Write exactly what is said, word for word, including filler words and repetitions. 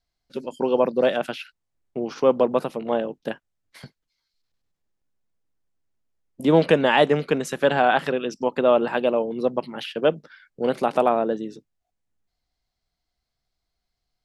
تبقى خروجه برضه رايقه فشخ، وشويه بلبطه في المايه وبتاع. دي ممكن عادي ممكن نسافرها اخر الاسبوع كده ولا حاجه، لو نظبط مع الشباب ونطلع طلعه لذيذه.